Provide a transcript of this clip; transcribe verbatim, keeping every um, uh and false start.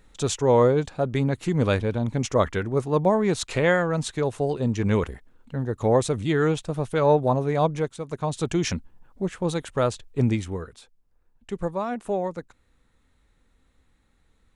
destroyed had been accumulated and constructed with laborious care and skillful ingenuity during a course of years to fulfill one of the objects of the Constitution, which was expressed in these words: to provide for the